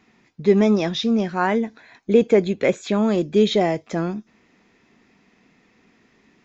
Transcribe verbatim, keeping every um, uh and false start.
De manière générale, l'état du patient est déjà atteint.